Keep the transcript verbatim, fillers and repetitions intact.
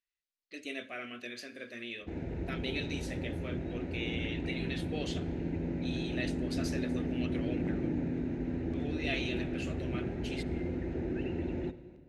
que él tiene para mantenerse entretenido. También él dice que fue porque él tenía una esposa y la esposa se le fue con otro hombre. Luego de ahí él empezó a tomar muchísimo.